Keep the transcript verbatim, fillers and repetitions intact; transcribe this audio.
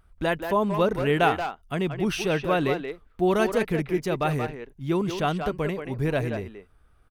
प्लॅटफॉर्मवर रेडा आणि बुश शर्टवाले पोराच्या खिडकीच्या बाहेर येऊन शांतपणे उभे राहिले.